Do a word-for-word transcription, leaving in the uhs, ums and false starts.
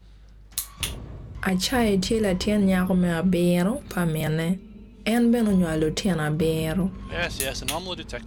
Acai tye latin nyako me abiro pa mine. En bene onywalo tyen abiro. Yes, yes, an omelet detective.